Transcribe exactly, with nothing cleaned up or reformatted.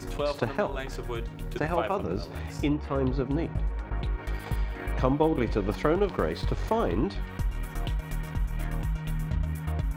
to help, to help others in times of need. Come boldly to the throne of grace to find